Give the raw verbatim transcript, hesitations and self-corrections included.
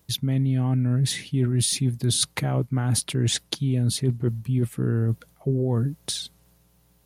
Among his many honors, he received the Scoutmaster's Key and Silver Beaver Awards.